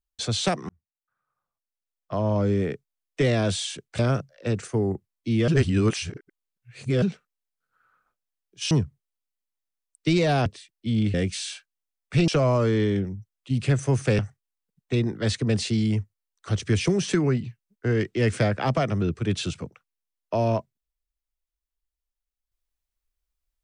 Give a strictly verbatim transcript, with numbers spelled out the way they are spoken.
sig sammen. Og øh, deres er at få Earlehids ihjel. Det er i Eriks penge, så øh, de kan få fat den, hvad skal man sige, konspirationsteori, øh, Erik Færk arbejder med på det tidspunkt. Og